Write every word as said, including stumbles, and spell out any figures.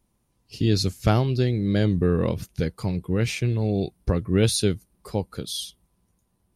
He is a founding member of the Congressional Progressive Caucus.